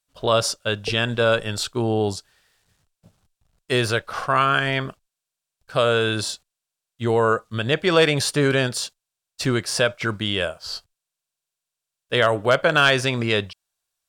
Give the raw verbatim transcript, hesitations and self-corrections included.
plus agenda in schools is a crime because you're manipulating students to accept your B S. They are weaponizing the agenda